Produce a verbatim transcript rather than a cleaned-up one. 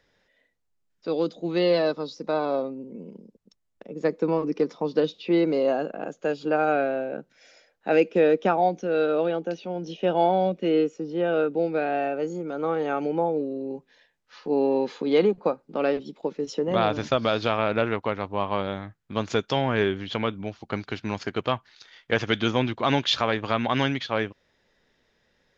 te retrouver, enfin, je sais pas euh, exactement de quelle tranche d'âge tu es, mais à, à cet âge-là, euh, avec euh, quarante euh, orientations différentes et se dire, euh, bon, bah, vas-y, maintenant, il y a un moment où faut, faut y aller, quoi, dans la vie professionnelle. Bah, c'est ça, bah, genre, là, je, quoi, je vais avoir euh, vingt-sept ans et je suis en mode, bon, faut quand même que je me lance quelque part. Et là, ça fait deux ans, du coup, un an que je travaille vraiment, un an et demi que je travaille